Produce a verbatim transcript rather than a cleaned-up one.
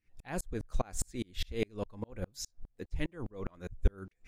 As with Class C Shay locomotives, the tender rode on the third